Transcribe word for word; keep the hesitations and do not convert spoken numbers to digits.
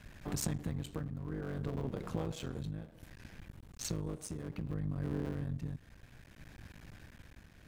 The same thing as bringing the rear end a little bit closer, isn't it? So let's see, I can bring my rear end in.